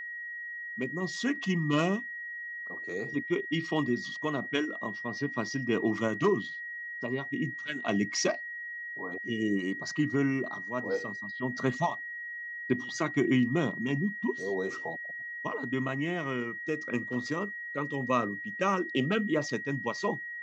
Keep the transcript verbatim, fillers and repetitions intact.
Maintenant, ceux qui meurent, okay. c'est qu'ils font des, ce qu'on appelle en français facile des overdoses. C'est-à-dire qu'ils prennent à l'excès ouais. et, parce qu'ils veulent avoir ouais. des sensations très fortes. C'est pour ça qu'eux, ils meurent. Mais nous tous, ouais, je comprends. Voilà, de manière euh, peut-être inconsciente, quand on va à l'hôpital, et même il y a certaines boissons